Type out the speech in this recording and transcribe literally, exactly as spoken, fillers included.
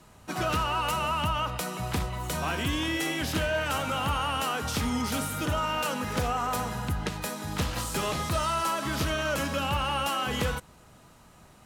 В Париже она чужестранка, все так же рыдает.